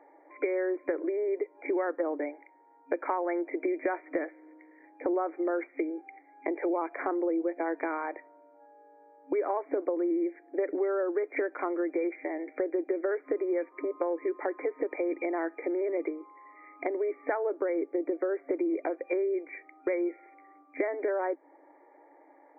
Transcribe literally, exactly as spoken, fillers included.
stairs that lead to our building, the calling to do justice, to love mercy, and to walk humbly with our God. We also believe that we're a richer congregation for the diversity of people who participate in our community, and we celebrate the diversity of age, race, gender identity,